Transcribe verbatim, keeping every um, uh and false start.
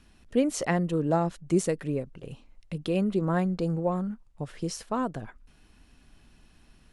Prince Andrew laughed disagreeably, again reminding one of his father.